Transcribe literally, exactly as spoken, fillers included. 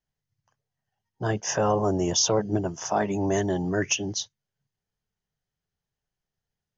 Night fell, and the assortment of fighting men and merchants